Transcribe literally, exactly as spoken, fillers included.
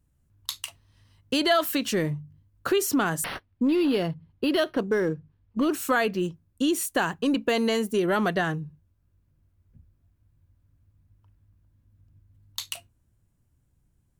Eid al-Fitr, Christmas, New Year, Eid al-Kabir, Good Friday, Easter, Independence Day, Ramadan.